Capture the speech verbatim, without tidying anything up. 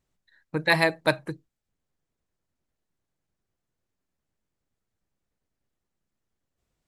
होता है पत